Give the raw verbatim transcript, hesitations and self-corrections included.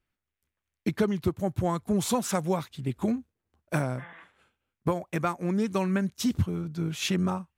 Et comme il te prend pour un con sans savoir qu'il est con, euh, bon, eh ben, on est dans le même type de schéma.